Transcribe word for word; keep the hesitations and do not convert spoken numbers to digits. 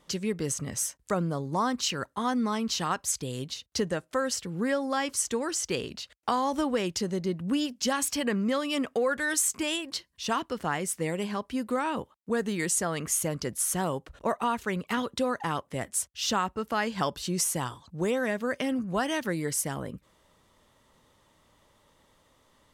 of your business. From the launch your online shop stage to the first real life store stage, all the way to the did we just hit a million orders stage, Shopify's there to help you grow. Whether you're selling scented soap or offering outdoor outfits, Shopify helps you sell wherever and whatever you're selling.